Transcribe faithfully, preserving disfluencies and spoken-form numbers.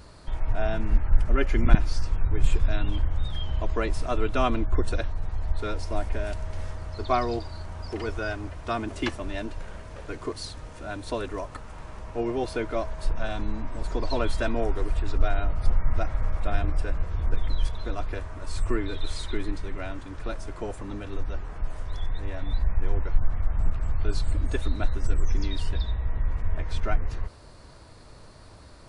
um, a rotary mast which um, operates either a diamond cutter, so that's like uh, the barrel but with um, diamond teeth on the end that cuts um, solid rock, or we've also got um, what's called a hollow stem auger, which is about that diameter, that's a bit like a, a screw that just screws into the ground and collects the core from the middle of the, the, um, the auger. There's different methods that we can use to extract